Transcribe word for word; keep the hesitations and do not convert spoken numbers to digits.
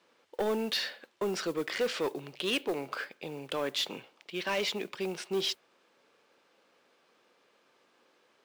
Und unsere Begriffe Umgebung im Deutschen, die reichen übrigens nicht.